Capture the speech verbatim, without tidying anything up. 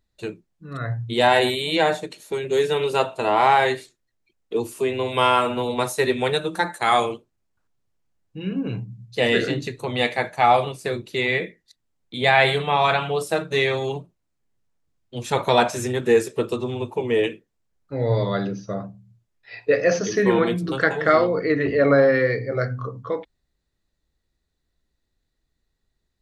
Não é. E aí, acho que foi uns dois anos atrás, eu fui numa, numa cerimônia do cacau, Hum, que aí a sei. gente comia cacau, não sei o quê. E aí, uma hora a moça deu um chocolatezinho desse pra todo mundo comer. Olha só. É, essa E foi um cerimônia momento do cacau, nostálgico. ele, ela é, ela, qual